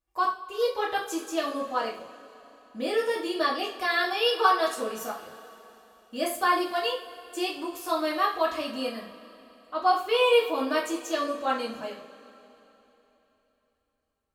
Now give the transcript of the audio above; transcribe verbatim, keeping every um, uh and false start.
कति पटक चिच्याउनु परेको, मेरो त दिमागले कामै गर्न छोडिसक्यो। यसपालि पनि चेकबुक समयमा पठाइदिएनन्। अब फेरि फोनमा चिच्याउनु पर्ने भयो।